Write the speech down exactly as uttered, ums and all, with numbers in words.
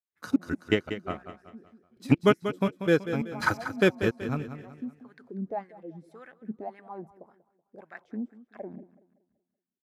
큰 기회가 징벌 손배상 다섯 배 배상한 Вот документального режиссера Виталия Малышева «Горбачев. Армия».